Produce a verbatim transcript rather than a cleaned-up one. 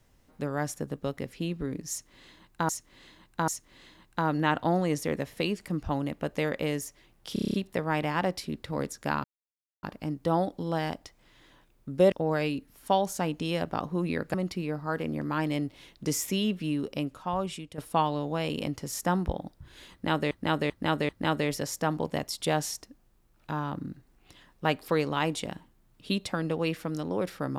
the rest of the book of Hebrews. Uh, uh, um, not only is there the faith component, but there is keep the right attitude towards God, and don't let bitter or a false idea about who you're coming to your heart and your mind and deceive you and cause you to fall away and to stumble. Now there, now there, now there, now there's a stumble that's just um, like for Elijah. He turned away from the Lord for a